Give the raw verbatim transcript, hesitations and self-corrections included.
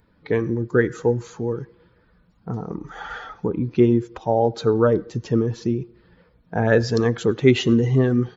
Again, we're grateful for um, what you gave Paul to write to Timothy as an exhortation to him